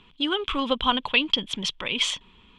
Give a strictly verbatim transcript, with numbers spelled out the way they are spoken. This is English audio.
You improve upon acquaintance, Miss Brace.